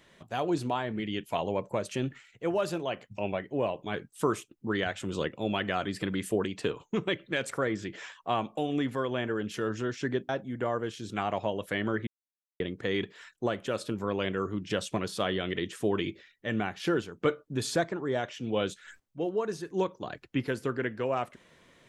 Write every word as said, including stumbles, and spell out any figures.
That was my immediate follow-up question. It wasn't like, oh my, well, my first reaction was like, oh my God, he's going to be forty-two. Like, that's crazy. Um, only Verlander and Scherzer should get that. Yu Darvish is not a Hall of Famer. He's getting paid like Justin Verlander, who just won a Cy Young at age forty, and Max Scherzer. But the second reaction was, well, what does it look like? Because they're going to go after